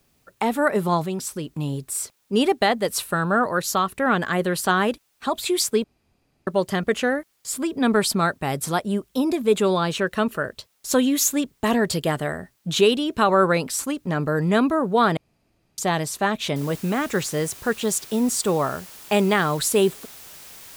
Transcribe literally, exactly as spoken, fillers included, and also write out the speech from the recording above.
Ever-evolving sleep needs. Need a bed that's firmer or softer on either side? Helps you sleep at a comfortable temperature? Sleep Number smart beds let you individualize your comfort, so you sleep better together. J D Power ranks Sleep Number number one in satisfaction with mattresses purchased in-store. And now save